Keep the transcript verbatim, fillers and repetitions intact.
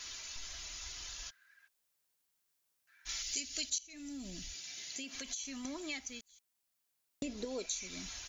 Ты почему? Ты почему не отвечаешь дочери?